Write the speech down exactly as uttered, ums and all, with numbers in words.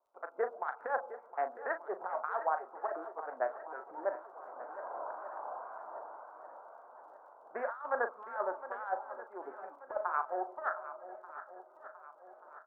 against my chest, and this is how I watch sweating for the next thirty minutes. The ominous smell is prized to steal the heat, but I hold firm.